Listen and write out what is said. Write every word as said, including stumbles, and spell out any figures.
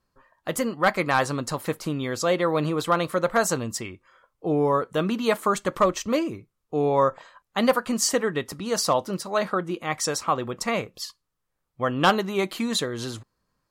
I didn't recognize him until fifteen years later when he was running for the presidency. Or, the media first approached me. Or, I never considered it to be assault until I heard the Access Hollywood tapes. Where none of the accusers is